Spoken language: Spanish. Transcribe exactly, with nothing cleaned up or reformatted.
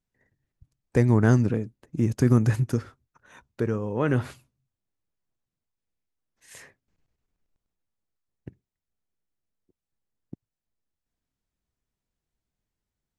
Tengo un Android y estoy contento. Pero bueno,